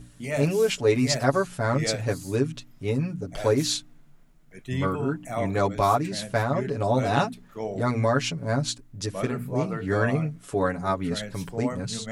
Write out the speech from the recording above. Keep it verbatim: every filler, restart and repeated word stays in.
Yes. English ladies yes. ever found yes. to have lived in the place Medieval murdered and no bodies found and all that? Young Martian asked, definitively yearning for an obvious completeness.